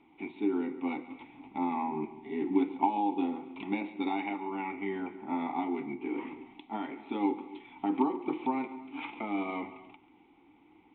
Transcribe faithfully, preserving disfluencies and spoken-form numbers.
consider it, but um, it, with all the mess that I have around here, uh, I wouldn't do it. All right, so I broke the front uh,